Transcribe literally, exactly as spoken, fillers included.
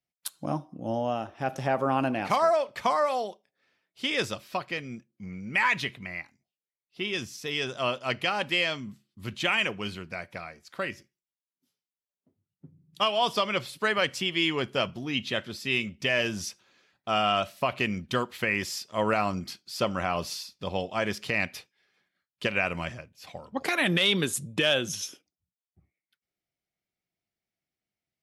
Well, we'll uh, have to have her on and ask Carl, her. Carl, he is a fucking magic man. He is, he is a, a goddamn vagina wizard, that guy. It's crazy. Oh, also, I'm going to spray my T V with uh, bleach after seeing Dez uh, fucking derp face around Summer House. The whole, I just can't get it out of my head. It's horrible. What kind of name is Dez?